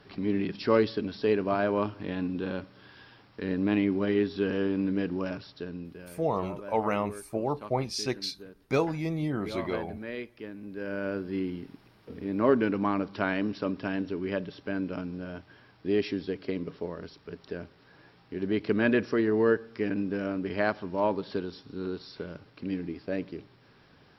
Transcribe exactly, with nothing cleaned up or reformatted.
community of choice in the state of Iowa and uh, in many ways uh, in the Midwest. And uh, formed around four point six billion years ago. We all had to make, and uh, the inordinate amount of time sometimes that we had to spend on uh, the issues that came before us. But uh, you're to be commended for your work, and uh, on behalf of all the citizens of this uh, community, thank you.